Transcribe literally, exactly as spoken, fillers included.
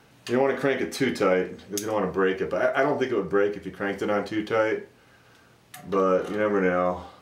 You don't want to crank it too tight because you don't want to break it. But I don't think it would break if you cranked it on too tight. But you never know.